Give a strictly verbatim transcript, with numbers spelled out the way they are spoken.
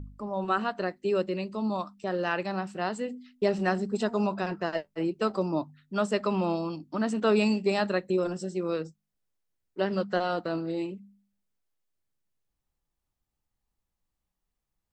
como más atractivo, tienen como que alargan las frases y al final se escucha como cantadito, como, no sé, como un, un acento bien, bien atractivo, no sé si vos lo has notado también.